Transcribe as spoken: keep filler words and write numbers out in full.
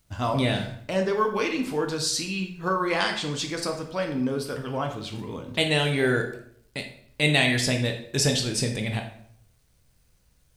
out. Yeah. And they were waiting for her to see her reaction when she gets off the plane and knows that her life was ruined. And now you're, and now you're saying that essentially the same thing had happened.